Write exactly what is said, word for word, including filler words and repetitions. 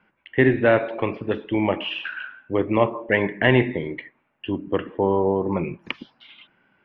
Here is that consider too much would not bring anything to performance.